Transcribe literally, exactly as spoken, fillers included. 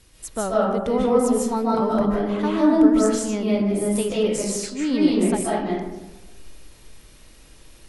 spoke, the door was flung open, and Helen burst in in a state of extreme excitement.